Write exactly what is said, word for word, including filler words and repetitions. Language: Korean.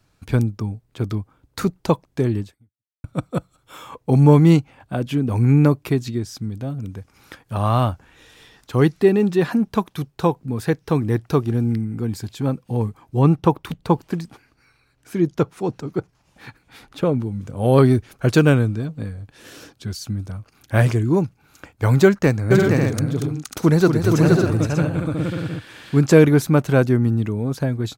남편도 저도 투턱될 예정입니다. 온몸이 아주 넉넉해지겠습니다. 그런데 아 저희 때는 이제 한 턱, 두 턱, 뭐 세 턱, 네 턱 이런 건 있었지만 어 원턱, 투턱, 쓰리, 쓰리턱, 포턱은 처음 봅니다. 어 이게 발전하는데요. 네, 좋습니다. 아 그리고 명절 때는, 명절 때는 좀 푸근해져도 괜찮아요. 문자 그리고 스마트 라디오 미니로 사용과